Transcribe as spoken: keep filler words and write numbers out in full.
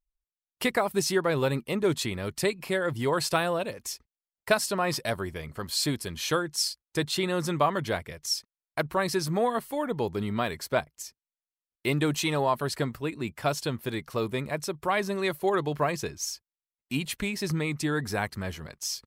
Kick off this year by letting Indochino take care of your style edits. Customize everything from suits and shirts to chinos and bomber jackets at prices more affordable than you might expect. Indochino offers completely custom-fitted clothing at surprisingly affordable prices. Each piece is made to your exact measurements,